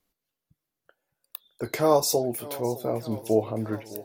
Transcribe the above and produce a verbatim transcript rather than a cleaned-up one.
The car sold for twelve thousand four hundred.